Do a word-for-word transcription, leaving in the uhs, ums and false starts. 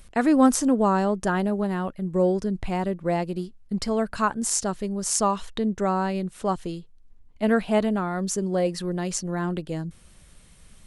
Every once in a while, Dinah went out and rolled and patted Raggedy until her cotton stuffing was soft and dry and fluffy, and her head and arms and legs were nice and round again.